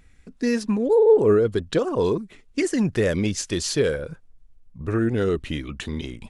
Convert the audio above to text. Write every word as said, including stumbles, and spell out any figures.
"There's more of a dog, isn't there, Mister Sir?" Bruno appealed to me.